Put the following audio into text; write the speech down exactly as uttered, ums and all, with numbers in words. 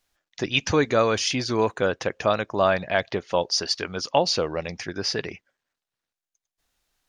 The Itoigawa-Shizuoka Tectonic Line Active Fault System is also running through the city.